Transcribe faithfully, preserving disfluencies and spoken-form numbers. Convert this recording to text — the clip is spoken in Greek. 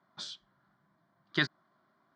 Και